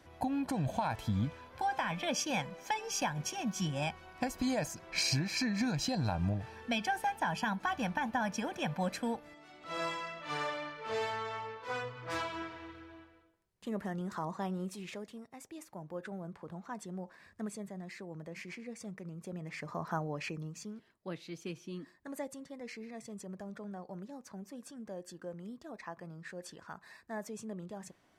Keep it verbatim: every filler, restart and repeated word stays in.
公众话题，拨打热线分享见解。 S B S 时事热线栏目，每周三早上八点半到九点播出。听众朋友您好，欢迎您继续收听 S B S 广播中文普通话节目。那么现在呢是我们的时事热线跟您见面的时候哈，我是宁欣，我是谢欣。那么在今天的时事热线节目当中呢，我们要从最近的几个民意调查跟您说起哈。那最新的民调